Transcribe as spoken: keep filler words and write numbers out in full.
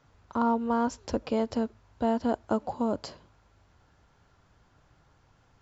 I must get a better quote.